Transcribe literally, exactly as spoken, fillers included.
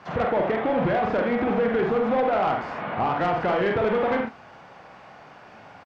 Para qualquer conversa ali entre os defensores do Audax. Arrascaeta, levantamento.